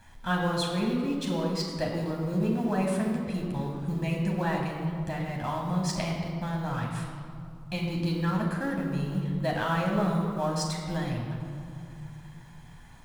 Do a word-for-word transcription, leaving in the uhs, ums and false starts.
I was really rejoiced that we were moving away from the people who made the wagon that had almost ended my life, and it did not occur to me that I alone was to blame.